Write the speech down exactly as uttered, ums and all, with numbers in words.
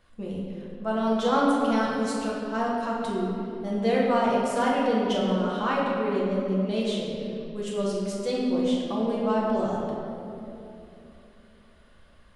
me. But on John's account he struck Hiel-Katu, and thereby excited in John a high degree of indignation, which was extinguished only by blood.